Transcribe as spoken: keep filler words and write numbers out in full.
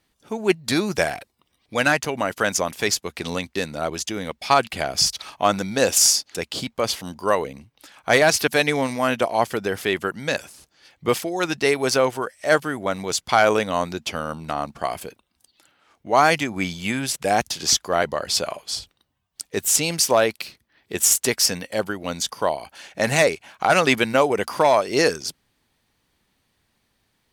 Who would do that? When I told my friends on Facebook and LinkedIn that I was doing a podcast on the myths that keep us from growing, I asked if anyone wanted to offer their favorite myth. Before the day was over, everyone was piling on the term nonprofit. Why do we use that to describe ourselves? It seems like it sticks in everyone's craw. And hey, I don't even know what a craw is.